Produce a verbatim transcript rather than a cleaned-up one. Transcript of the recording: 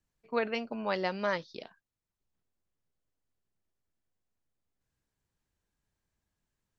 Recuerden como a la magia.